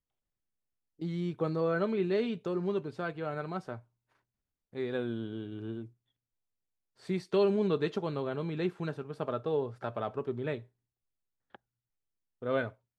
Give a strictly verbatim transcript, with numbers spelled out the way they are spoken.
Y cuando ganó Milei, todo el mundo pensaba que iba a ganar Massa. Era el... Sí, todo el mundo. De hecho, cuando ganó Milei fue una sorpresa para todos, hasta para propio Milei. Pero bueno.